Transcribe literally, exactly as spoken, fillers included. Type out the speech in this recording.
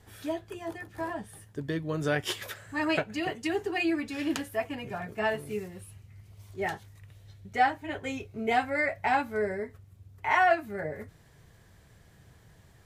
Get the other press. The big ones I keep. Wait, wait. Do it. Do it the way you were doing it a second ago. I've got to see this. Yeah. Definitely never, ever, ever